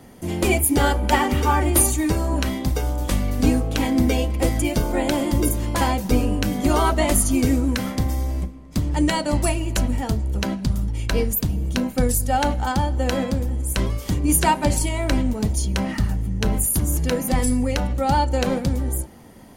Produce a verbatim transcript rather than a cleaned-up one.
It's not that hard, it's true. You can make a difference by being your best you. Another way to help the world is thinking first of others. You start by sharing what you have with sisters and with brothers.